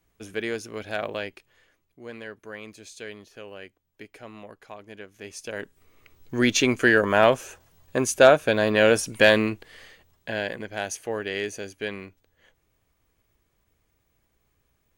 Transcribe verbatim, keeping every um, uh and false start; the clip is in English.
videos about how like when their brains are starting to like become more cognitive, they start reaching for your mouth and stuff. And I noticed Ben uh, in the past four days has been